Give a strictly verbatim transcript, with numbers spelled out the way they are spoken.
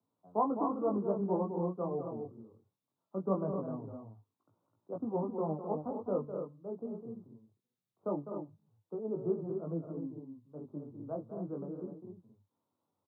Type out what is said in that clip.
Comme si vous avez mis votre auto, auto If people who don't, all types of medication. So, they're in the business of making medication. Vaccines are medication.